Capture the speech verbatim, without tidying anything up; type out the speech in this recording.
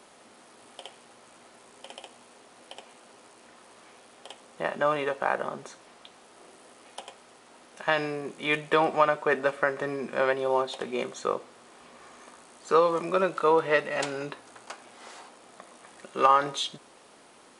Yeah, no need of add-ons. And you don't want to quit the front end when you launch the game, so so I'm gonna go ahead and launch